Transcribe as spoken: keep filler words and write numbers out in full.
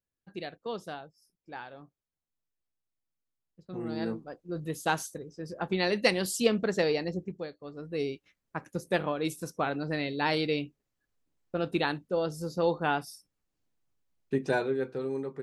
tirar cosas, claro. Es cuando uno Uy, veía no. los, los desastres. Es- a finales de año siempre se veían ese tipo de cosas de actos terroristas, cuadernos en el aire, cuando tiran todas esas hojas. Sí, claro, ya todo el mundo